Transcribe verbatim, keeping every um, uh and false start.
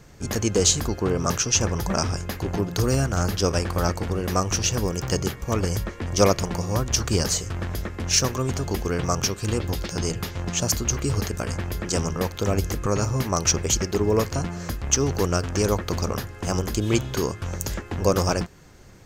ইত্যাদি দেশে কুকুরের মাংস সেবন করা হয়। কুকুর ধরে আনা, জবাই করা কুকুরের মাংস সেবন ইত্যাদির ফলে জলাতঙ্ক হওয়ার ঝুঁকি আছে। সংক্রমিত কুকুরের মাংস খেলে ভোক্তাদের স্বাস্থ্য ঝুঁকি হতে পারে, যেমন রক্তনালীতে প্রদাহ, মাংসপেশিতে দুর্বলতা, চোখ ও নাক দিয়ে রক্তক্ষরণ, এমনকি মৃত্যুও। গণহারে